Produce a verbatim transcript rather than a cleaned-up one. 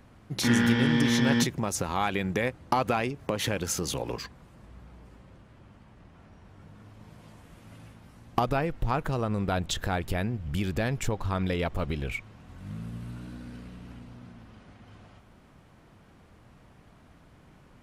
çizginin dışına çıkması halinde aday başarısız olur. Aday park alanından çıkarken birden çok hamle yapabilir.